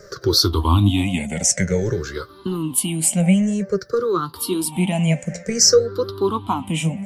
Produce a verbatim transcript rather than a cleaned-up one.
Posedovanje jedrskega orožja. Nunci v Sloveniji podprl akcijo zbiranja podpisov v podporo papežu.